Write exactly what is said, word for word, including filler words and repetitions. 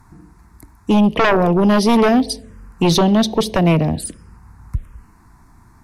Inclou algunes illes i zones costaneres.